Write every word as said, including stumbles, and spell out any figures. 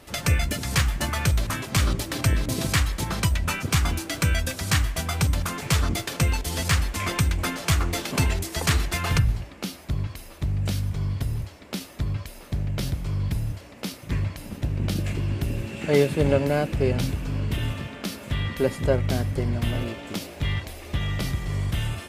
Ayusin lang natin, plaster natin ng maigi.